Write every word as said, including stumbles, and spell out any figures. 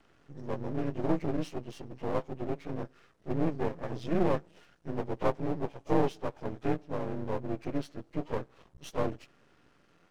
за número de motoristas de Sebetulako določene ponudbe azila in da bo ta ponudba kakovostna, kvalitetna in da bodo turisti tukaj ostali.